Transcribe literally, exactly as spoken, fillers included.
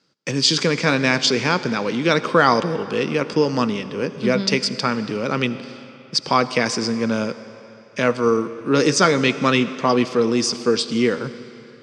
And it's just going to kind of naturally happen that way. You got to corral it a little bit. You got to put a little money into it. You mm-hmm. got to take some time and do it. I mean, this podcast isn't going to ever really, it's not going to make money probably for at least the first year.